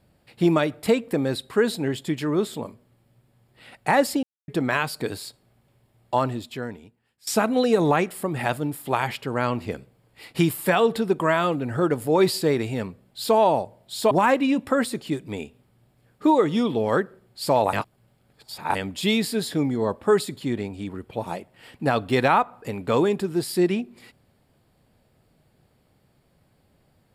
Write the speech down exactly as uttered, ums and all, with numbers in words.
He might take them as prisoners to Jerusalem. As he neared Damascus on his journey, suddenly a light from heaven flashed around him. He fell to the ground and heard a voice say to him, "Saul, Saul, why do you persecute me?" "Who are you, Lord?" Saul asked. "I am Jesus whom you are persecuting," he replied. "Now get up and go into the city.